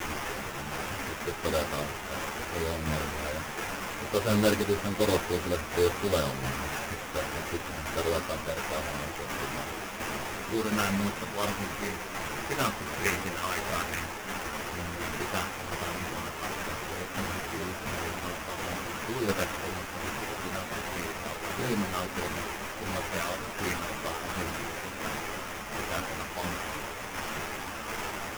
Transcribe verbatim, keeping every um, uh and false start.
sitten todetaan, että ei ole ongelmaa. Ja, mutta sen merkityshän korostuu kyllä sitten, jos tulee ongelmaa. Sitten, sitten sitä ruvetaan perkaamaan oikein. Juuri näin muistat varsinkin finanssikriisin aikaan, niin, niin sitä otetaan niin paljon katsoa. Tuijotettu, mutta finanssikriisin kriminaaltiin, sellaisia kiinnostaa esimerkiksi pitää mennä pankkiin.